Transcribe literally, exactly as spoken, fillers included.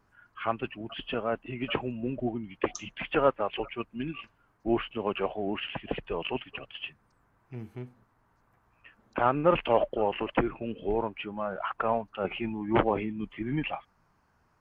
хандаж үзэж байгаа тэгж хүн мөнгө өгнө гэдэгт итгэж байгаа залуучууд минь л өөрснөөгөө жоохон өөрчлөх хэрэгтэй болов гэж бодож байна. Та нар л тоохгүй болвол тэр хүн хуурамч юм аа аккаунтаа хийнү юугаа хийнү тэрний л ав.